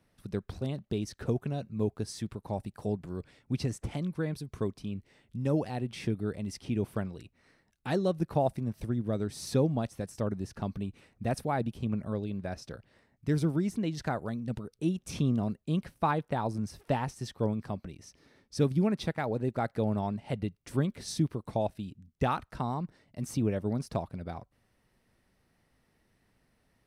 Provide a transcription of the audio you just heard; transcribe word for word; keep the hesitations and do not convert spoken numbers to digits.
with their plant-based coconut mocha super coffee cold brew, which has ten grams of protein, no added sugar, and is keto-friendly. I love the coffee in the Three Brothers so much that started this company. That's why I became an early investor. There's a reason they just got ranked number eighteen on Inc five thousand's fastest growing companies. So if you want to check out what they've got going on, head to drink super coffee dot com and see what everyone's talking about.